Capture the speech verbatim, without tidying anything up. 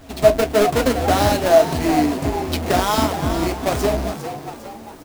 A gente vai percorrer toda a Itália de, de carro e fazer um